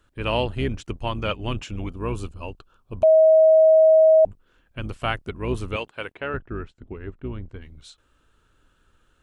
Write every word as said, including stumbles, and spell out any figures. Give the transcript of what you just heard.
It all hinged upon that luncheon with Roosevelt, a and the fact that Roosevelt had a characteristic way of doing things.